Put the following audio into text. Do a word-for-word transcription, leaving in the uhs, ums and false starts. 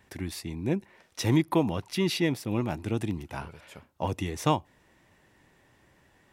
들을 수 있는 재밌고 멋진 씨엠송을 만들어드립니다. 그렇죠. 어디에서?